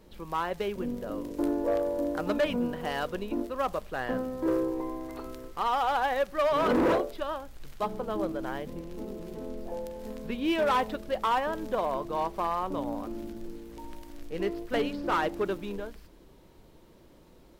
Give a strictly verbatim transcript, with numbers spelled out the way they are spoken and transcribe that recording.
from my bay window, and the maidenhair beneath the rubber plant. I brought vulture to Buffalo in the nineties, the year I took the iron dog off our lawn. In its place I put a Venus